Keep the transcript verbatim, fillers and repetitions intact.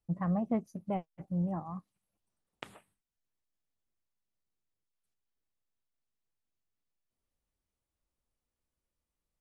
มันทำให้เธอคิดแบบนี้เหรอ